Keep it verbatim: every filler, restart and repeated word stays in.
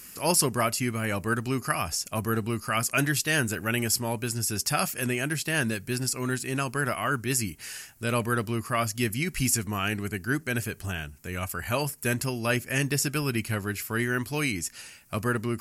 Also brought to you by Alberta Blue Cross. Alberta Blue Cross understands that running a small business is tough, and they understand that business owners in Alberta are busy. Let Alberta Blue Cross give you peace of mind with a group benefit plan. They offer health, dental, life, and disability coverage for your employees. Alberta Blue